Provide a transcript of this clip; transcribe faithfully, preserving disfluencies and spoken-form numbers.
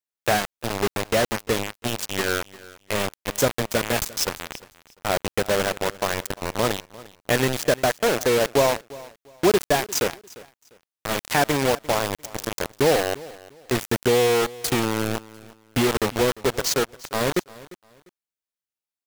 that would make everything easier, and in some things unnecessary, uh, because I would have more clients and more money. And then you step back further and say, like, well, what is that serve? Like, having more clients isn't the goal. Is the goal to be able to work with a certain kind